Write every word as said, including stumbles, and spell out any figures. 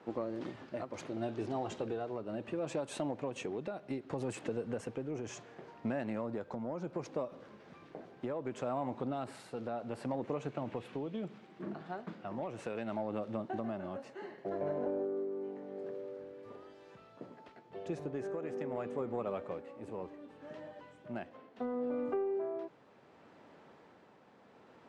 u godini. E, pošto ne bi znala što bi radila da ne pjevaš, ja ću samo proći uda i pozvat ću te da, da se pridružiš meni ovdje ako može, pošto je običaj ovamo kod nas da, da se malo prošetamo po studiju. Aha. A može se, Irina, malo do, do, do mene ovdje. Čisto da iskoristimo ovaj tvoj boravak ovdje. Izvoli. Ne.